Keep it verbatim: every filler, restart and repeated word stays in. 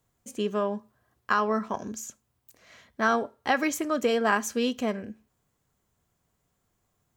Devo, our homes. Now, every single day last week and